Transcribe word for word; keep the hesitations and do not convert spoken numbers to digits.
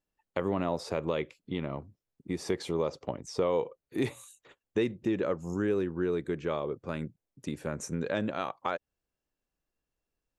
everyone else had like, you know, these six or less points. So they did a really, really good job at playing defense. And, and uh, I,